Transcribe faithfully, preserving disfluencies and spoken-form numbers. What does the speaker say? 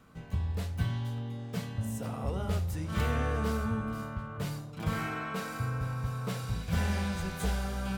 It's all up to you.